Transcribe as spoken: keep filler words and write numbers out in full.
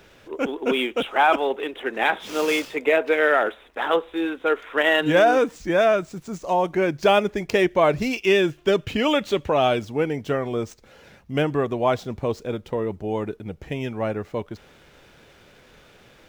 We've traveled internationally together. Our spouses are friends. Yes, yes. It's just all good. Jonathan Capehart, he is the Pulitzer Prize winning journalist, member of the Washington Post editorial board, an opinion writer focused